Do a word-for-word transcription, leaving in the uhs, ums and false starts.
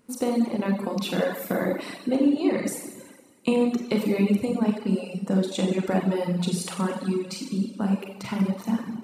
It's been in our culture for many years. And if you're anything like me, those gingerbread men just taunt you to eat like ten of them.